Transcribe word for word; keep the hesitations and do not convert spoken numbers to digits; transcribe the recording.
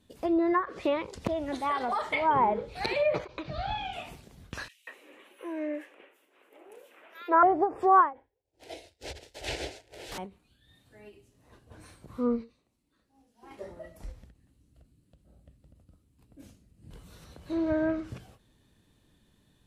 And you're not panicking about a flood. mm. Not the flood. Great. Hmm. Hmm.